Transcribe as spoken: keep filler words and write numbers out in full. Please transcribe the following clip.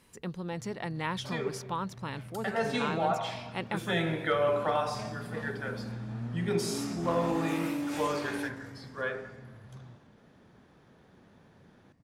implemented a national Two. response plan for the and as you Islands watch and the thing go across your fingertips, you can slowly close your fingers, right?